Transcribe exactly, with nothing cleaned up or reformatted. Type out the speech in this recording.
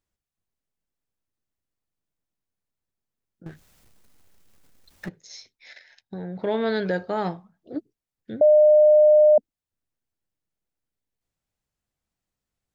응, 그치. 어, 그러면은 내가, 응? 응?